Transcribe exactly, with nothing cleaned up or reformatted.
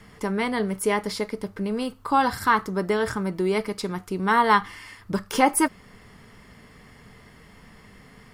תאמן על מציאת השקט הפנימי, כל אחת בדרך המדויקת שמתאימה לה, בקצב